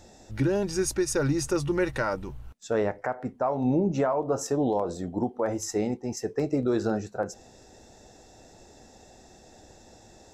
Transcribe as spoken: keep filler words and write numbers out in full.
grandes especialistas do mercado. Isso aí, a capital mundial da celulose. O Grupo R C N tem setenta e dois anos de tradição.